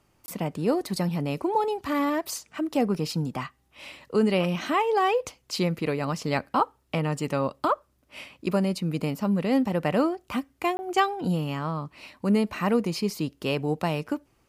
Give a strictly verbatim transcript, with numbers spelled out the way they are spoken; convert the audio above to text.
라디오 조정현의 굿모닝 팝스 함께하고 계십니다. 오늘의 하이라이트, 지엠피로 영어 실력 업, 에너지도 업. 이번에 준비된 선물은 바로바로 바로 닭강정이에요. 오늘 바로 드실 수 있게 모바일 쿠폰